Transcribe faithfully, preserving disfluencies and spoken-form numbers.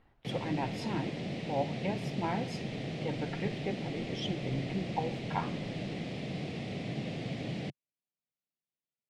Zu einer Zeit, wo auch erstmals der Begriff der politischen Linken aufkam.